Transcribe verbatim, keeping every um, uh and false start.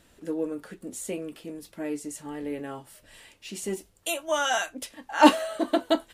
the woman couldn't sing Kim's praises highly enough. She says, "It worked!"